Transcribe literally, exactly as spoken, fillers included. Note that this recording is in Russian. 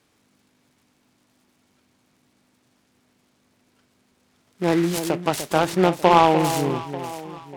алиса поставь на паузу